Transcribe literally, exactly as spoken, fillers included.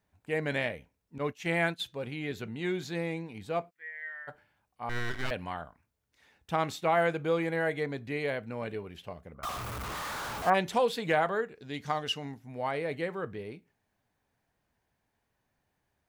Game an A. No chance, but he is amusing. He's up there. Uh, I admire him. Tom Steyer, the billionaire, I gave him a D. I have no idea what he's talking about. And Tulsi Gabbard, the congresswoman from Hawaii, I gave her a B.